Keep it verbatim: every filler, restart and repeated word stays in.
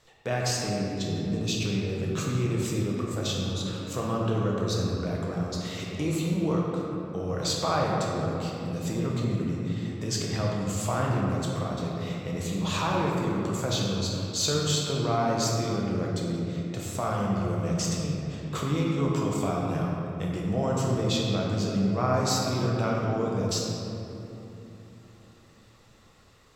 Backstage, administrative, and creative theater professionals from underrepresented backgrounds. If you work or aspire to work in the theater community, this can help you find your next project. And if you hire theater professionals, search the Rise Theater Directory to find your next team. Create your profile now and get more information by visiting rise theater dot org. That's